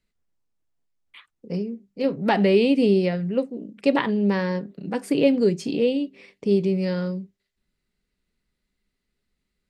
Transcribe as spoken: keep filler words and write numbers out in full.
Đấy, nhưng mà bạn đấy thì ờ, lúc cái bạn mà bác sĩ em gửi chị ấy thì thì ờ,